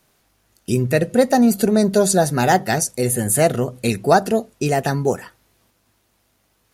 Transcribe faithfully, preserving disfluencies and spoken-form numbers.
Interpretan instrumentos las maracas, el cencerro, el cuatro y la tambora.